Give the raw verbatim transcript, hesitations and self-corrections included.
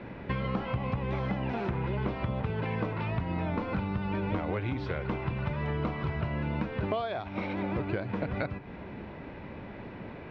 Now, what he said. Oh, yeah. Okay.